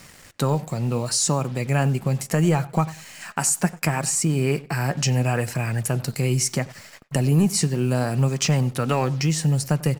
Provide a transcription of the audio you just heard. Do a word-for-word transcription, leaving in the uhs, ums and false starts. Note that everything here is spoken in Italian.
quando assorbe grandi quantità di acqua, a staccarsi e a generare frane, tanto che a Ischia dall'inizio del Novecento ad oggi sono state